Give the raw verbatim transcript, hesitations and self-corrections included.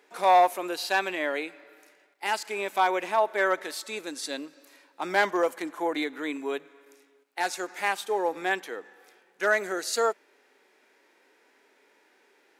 call from the seminary asking if I would help Erica Stevenson, a member of Concordia Greenwood, as her pastoral mentor during her service.